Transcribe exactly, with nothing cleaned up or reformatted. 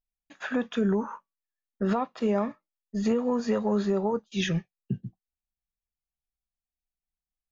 Fleuteloult, vingt et un, zéro zéro zéro Dijon